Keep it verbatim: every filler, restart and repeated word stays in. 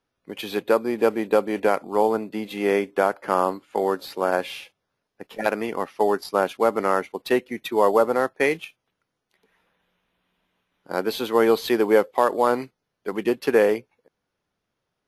which is at www.rolanddga.com forward slash academy or forward slash webinars, will take you to our webinar page. Uh, this is where you'll see that we have part one that we did today.